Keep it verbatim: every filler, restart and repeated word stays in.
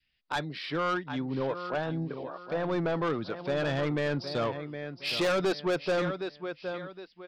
I'm sure you I'm know sure a friend you know or a family member who's a fan of Hangman, so, Hangman, so share this with them. Share this with them.